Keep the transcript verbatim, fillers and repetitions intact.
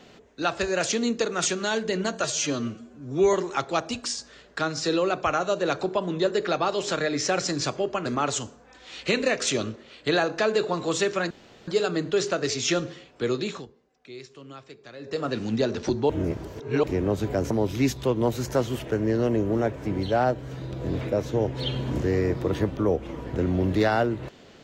La Federación Internacional de Natación, World Aquatics, canceló la parada de la Copa Mundial de Clavados a realizarse en Zapopan en marzo. En reacción, el alcalde Juan José Frangé lamentó esta decisión, pero dijo que esto no afectará el tema del Mundial de Fútbol. Lo... Que no se cansamos listos, no se está suspendiendo ninguna actividad, en el caso de, por ejemplo, del Mundial.